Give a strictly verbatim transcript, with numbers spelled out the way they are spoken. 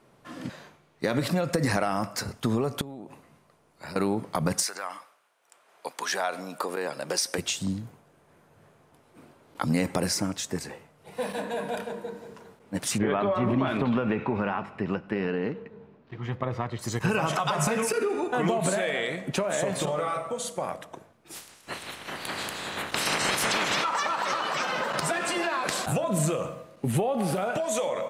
Já bych měl teď hrát tuhletu hru abeceda o požárníkovi a nebezpečí a mně je padesát čtyři. Nepřijde vám divný v tomhle věku hrát tyhle ty hry? Jakože v padesáti čtyřech hrát abecedu? Kluci, čo je? Co to rád pospátku? Začínáš! Vodz! Vodz! Pozor!